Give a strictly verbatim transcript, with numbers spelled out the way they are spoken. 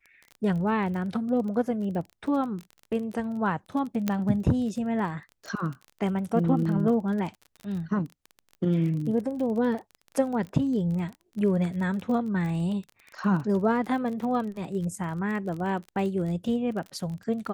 อย่างว่าน้ำท่วมโลกมันก็จะมีแบบท่วมเป็นจังหวัดท่วมเป็นบางพื้นที่ใช่ไหมล่ะค่ะแต่มันก็อืท่วมทั้งโลกมนั่นแหละอืมค่ะอืมนี่ก็ต้องดูว่าจังหวัดที่หญิงเนี่ยอยู่เนี่ยน้ำท่วมไหมค่ะหรือว่าถ้ามันท่วมเนี่ยหญิงสามารถแบบว่าไปอยู่ในที่ที่แบบสูงขึ้นก่อน